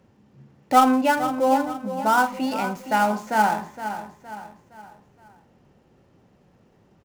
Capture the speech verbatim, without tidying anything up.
Tom Yam Goong, Barfi and Salsa